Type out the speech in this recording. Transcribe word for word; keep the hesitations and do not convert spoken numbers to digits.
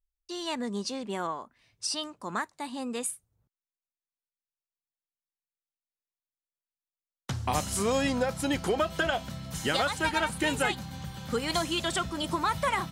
シーエムにじゅうびょう、新困った編です。暑い夏に困ったら山下ガラス建材。冬のヒートショックに困ったら